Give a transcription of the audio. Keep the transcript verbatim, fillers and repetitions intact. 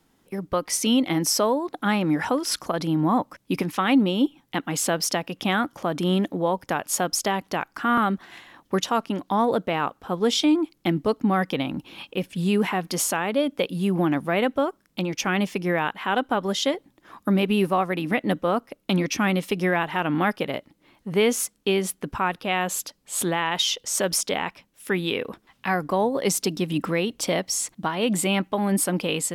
Your book seen and sold. I am your host, Claudine Wolk. You can find me at my Substack account, claudine wolk dot substack dot com. We're talking all about publishing and book marketing. If you have decided that you want to write a book and you're trying to figure out how to publish it, or maybe you've already written a book and you're trying to figure out how to market it, this is the podcast slash Substack for you. Our goal is to give you great tips, by example in some cases,